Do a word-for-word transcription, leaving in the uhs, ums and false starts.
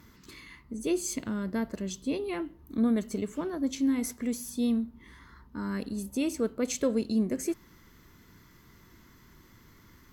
Здесь дата рождения, номер телефона, начиная с плюс семь. И здесь вот почтовый индекс.